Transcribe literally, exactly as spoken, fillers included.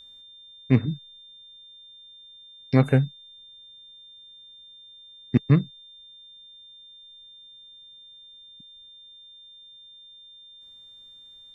Ujú. Ok. Ujú.